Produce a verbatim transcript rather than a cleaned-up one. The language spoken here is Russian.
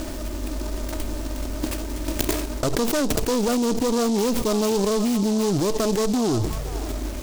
А кто знает, кто занял первое место на Евровидении в этом году?